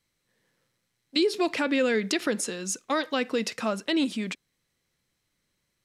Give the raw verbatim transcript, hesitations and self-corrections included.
These vocabulary differences aren't likely to cause any huge